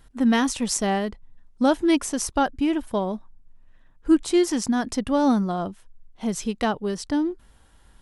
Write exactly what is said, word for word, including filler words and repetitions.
The Master said, "Love makes a spot beautiful. Who chooses not to dwell in love? Has he got wisdom?"